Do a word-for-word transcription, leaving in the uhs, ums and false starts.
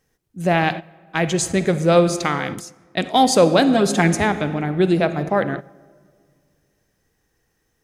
that I just think of those times. And also, when those times happen, when I really have my partner,